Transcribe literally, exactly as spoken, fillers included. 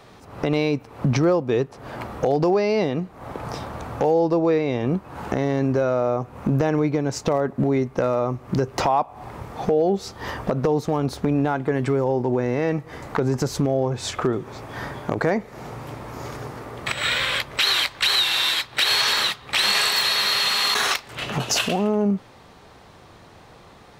an eighth drill bit all the way in, all the way in, and uh, then we're gonna start with uh, the top holes, but those ones we're not gonna drill all the way in because it's a smaller screw. Okay. That's one.